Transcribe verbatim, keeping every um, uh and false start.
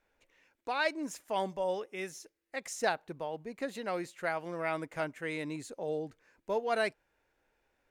Biden's fumble is acceptable because, you know, he's traveling around the country and he's old. But what I